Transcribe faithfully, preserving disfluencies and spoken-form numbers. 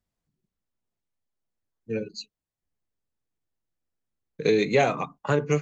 Evet. Ee, ya hani